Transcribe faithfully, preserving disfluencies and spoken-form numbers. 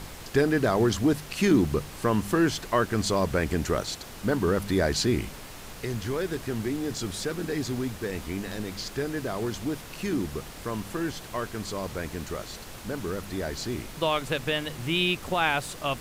Extended hours with Cube from First Arkansas Bank and Trust. Member F D I C. Enjoy the convenience of seven days a week banking and extended hours with Cube from First Arkansas Bank and Trust. Member F D I C. Dogs have been the class of